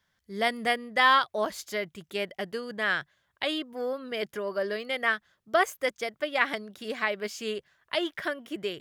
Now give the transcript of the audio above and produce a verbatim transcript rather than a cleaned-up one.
ꯂꯟꯗꯟꯗ Oscar ticket ꯑꯗꯨꯅ ꯑꯩꯕꯨ ꯃꯦꯇ꯭ꯔꯣꯒ ꯂꯣꯏꯅꯅ ꯕꯁꯇ ꯆꯠꯄ ꯌꯥꯍꯟꯈꯤ ꯍꯥꯏꯕꯁꯤ ꯑꯩ ꯈꯪꯈꯤꯗꯦ꯫